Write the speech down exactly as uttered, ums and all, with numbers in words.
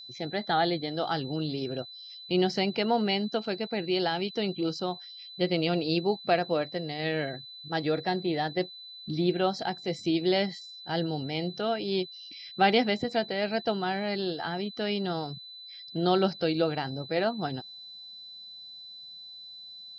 Siempre estaba leyendo algún libro. Y no sé en qué momento fue que perdí el hábito, incluso de tener un ebook para poder tener mayor cantidad de libros accesibles al momento. Y varias veces traté de retomar el hábito y no, no lo estoy logrando. Pero bueno,